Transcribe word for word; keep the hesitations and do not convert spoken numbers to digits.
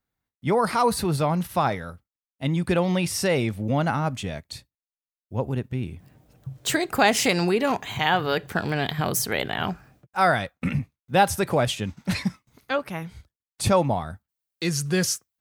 your house was on fire and you could only save one object, what would it be? Trick question. We don't have a permanent house right now. All right. That's the question. Okay. Tomar. Is this